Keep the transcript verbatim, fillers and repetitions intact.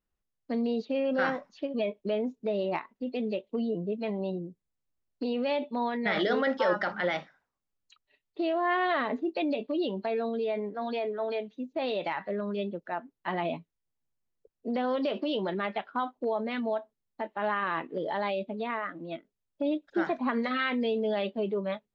มันมีชื่อเรื่ค่ะองชื่อเวนส์เดย์อะที่เป็นเด็กผู้หญิงที่เป็นมีมีเวทมนต์ไหนอะมีคเรื่องมันเกี่วาม ยวกับอะไรที่ว่าที่เป็นเด็กผู้หญิงไปโรงเรียนโรงเรียนโรงเรียนพิเศษอะเป็นโรงเรียนเกี่ยวกับอะไรอะเดี๋ยวเด็กผู้หญิงเหมือนมาจากครอบครัวแม่มดสัตว์ประหลาดหรืออะไรสักอย่างเนี่ยที่ที่จะค่ะทำหน้าเนยๆเคยดูไหม